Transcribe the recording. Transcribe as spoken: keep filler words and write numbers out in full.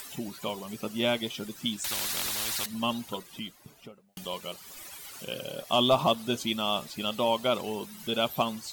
torsdagar, man vet att Jäger körde tisdagar, man vet att Mantorp typ körde måndagar. Eh, alla hade sina, sina dagar och det där fanns